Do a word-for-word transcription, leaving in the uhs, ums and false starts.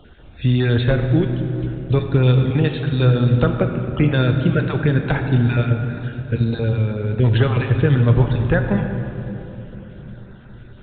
في شهر اوت. دونك الناس انطلقت، لقينا كيما تو كانت تحتي دونك جاوا الحسام المبعوث نتاعكم.